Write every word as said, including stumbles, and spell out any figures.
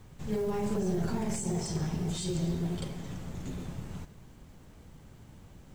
Your wife was in a car accident tonight and she didn't make it.